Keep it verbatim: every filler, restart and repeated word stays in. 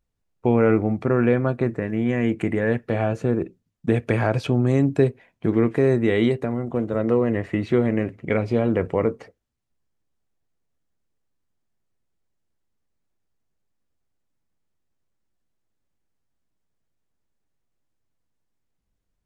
por algún problema que tenía y quería despejarse, despejar su mente. Yo creo que desde ahí estamos encontrando beneficios en el, gracias al deporte.